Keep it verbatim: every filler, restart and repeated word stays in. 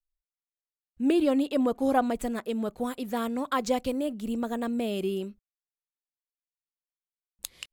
Mirioni imwe kuhura maita na imwe kwa ithano, anja yake nĩ ngiri magana merĩ.